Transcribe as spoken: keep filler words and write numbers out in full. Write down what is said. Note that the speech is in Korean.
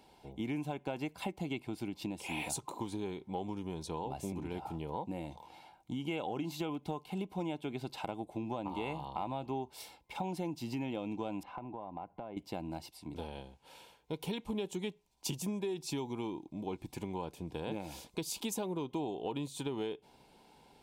일흔 살까지 칼텍의 교수를 지냈습니다. 계속 그곳에 머무르면서 맞습니다. 공부를 했군요. 네. 이게 어린 시절부터 캘리포니아 쪽에서 자라고 공부한 게 아. 아마도 평생 지진을 연구한 삶과 맞닿아 있지 않나 싶습니다. 네. 캘리포니아 쪽에 지진대 지역으로 뭐 얼핏 들은 것 같은데 네. 그러니까 시기상으로도 어린 시절에 왜